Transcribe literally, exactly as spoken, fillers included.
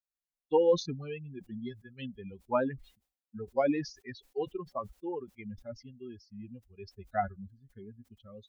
todos se mueven independientemente, lo cual es, lo cual es, es otro factor que me está haciendo decidirme por este carro. No sé si habías escuchado